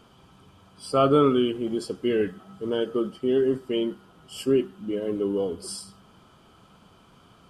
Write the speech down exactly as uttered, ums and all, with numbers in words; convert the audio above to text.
Suddenly he disappeared, and I could hear a faint shriek behind the walls.